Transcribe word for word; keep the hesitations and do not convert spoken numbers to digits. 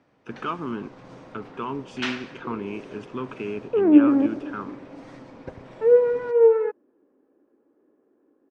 The government of Dongji County is located in Yaodu Town.